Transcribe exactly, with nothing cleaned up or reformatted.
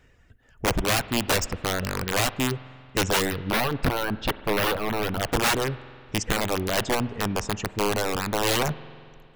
with Rocky DeStefano. And Rocky is a long-time Chick-fil-A owner and operator. He's kind of a legend in the Central Florida Orlando area.